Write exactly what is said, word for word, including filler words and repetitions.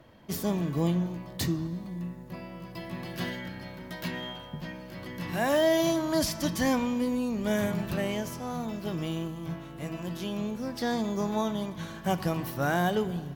Yes, I'm going to. Hey, Mister Tambourine Man, play a song for me. In the jingle jangle morning, I come following.